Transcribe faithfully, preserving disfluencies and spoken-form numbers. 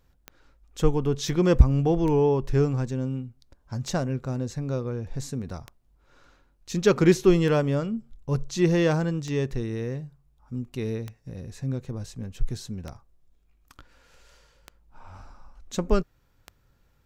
적어도 지금의 방법으로 대응하지는 않지 않을까 하는 생각을 했습니다. 진짜 그리스도인이라면 어찌해야 하는지에 대해 함께 생각해 봤으면 좋겠습니다. 첫 번째,